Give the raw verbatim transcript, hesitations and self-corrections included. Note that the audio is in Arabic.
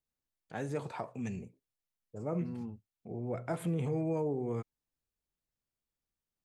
عايز ياخد حقه مني. تمام. امم. ووقفني هو